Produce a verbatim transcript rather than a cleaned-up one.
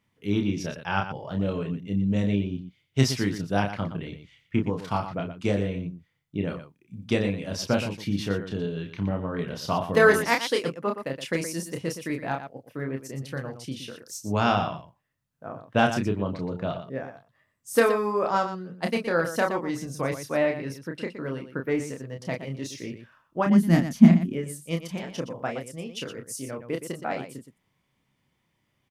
eighties at Apple. I know in, in many histories of that company, people have talked about getting, you know, getting a special T-shirt to commemorate a software. There is actually a book that traces the history of Apple through its internal T-shirts. Wow. So that's a good one to look up. Yeah. So um, I think there are several reasons why swag is particularly pervasive in the tech industry. One is that tech is intangible by its nature. It's, you know, bits and bytes. It's